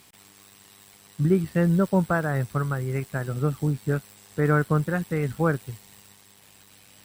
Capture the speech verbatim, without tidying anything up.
Blixen no compara en forma directa los dos juicios, pero el contraste es fuerte.